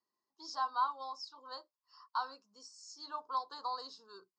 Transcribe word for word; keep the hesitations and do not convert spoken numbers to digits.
pyjama ou en survêt avec des silos plantés dans les cheveux.